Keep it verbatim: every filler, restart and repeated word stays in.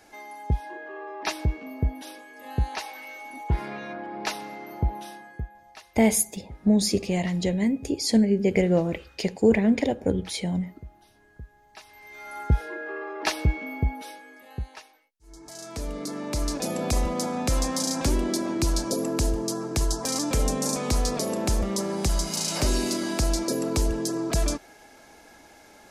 Testi, musiche e arrangiamenti sono di De Gregori, che cura anche la produzione.